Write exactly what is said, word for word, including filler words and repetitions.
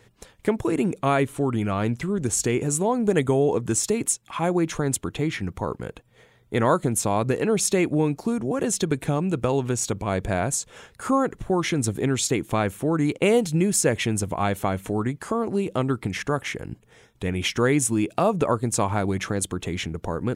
Completing I forty-nine through the state has long been a goal of the state's Highway Transportation Department. In Arkansas, the interstate will include what is to become the Bella Vista Bypass, current portions of Interstate five forty, and new sections of I five forty currently under construction. Danny Straisley of the Arkansas Highway Transportation Department